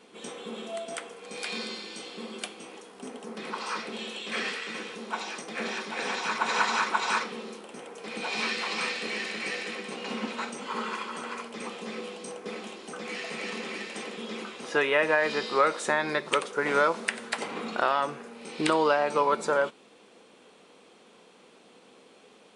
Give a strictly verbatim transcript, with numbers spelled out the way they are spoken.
So yeah guys, it works and it works pretty well. Um, no lag or whatsoever.